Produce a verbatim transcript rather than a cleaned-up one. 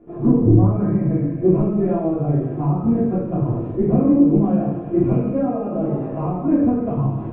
घुमा रहे हैं, उधर से आवाज आई, आपने सच कहा। इधर मुंह घुमाया, इधर से आवाज आई, आपने सच कहा।